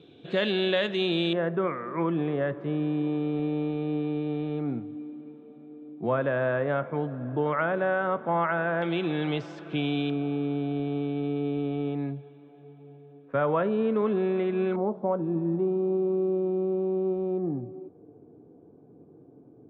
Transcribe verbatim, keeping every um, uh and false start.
كالذي يدع اليتيم ولا يحض على طعام المسكين فويل للمصلين